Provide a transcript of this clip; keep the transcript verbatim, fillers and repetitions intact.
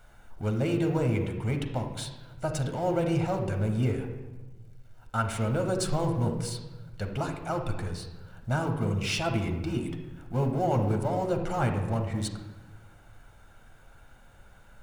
were laid away in the great box that had already held them a year. And for another twelve months, the black alpacas, now grown shabby indeed, were worn with all the pride of one whose